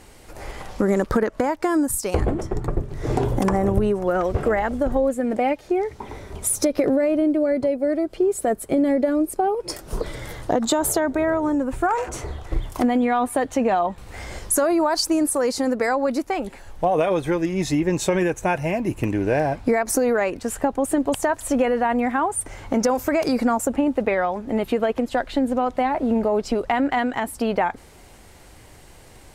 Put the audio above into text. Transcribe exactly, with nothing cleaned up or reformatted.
We're going to put it back on the stand, and then we will grab the hose in the back here, stick it right into our diverter piece that's in our downspout, adjust our barrel into the front, and then you're all set to go. So you watched the installation of the barrel. What'd you think? Well, that was really easy. Even somebody that's not handy can do that. You're absolutely right. Just a couple simple steps to get it on your house. And don't forget, you can also paint the barrel. And if you'd like instructions about that, you can go to M M S D dot com.